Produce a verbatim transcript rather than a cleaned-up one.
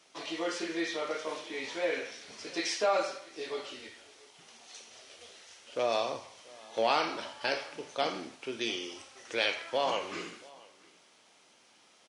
ceux qui veulent s'élever sur la plateforme spirituelle, cette extase évoquée. So, one has to come to the platform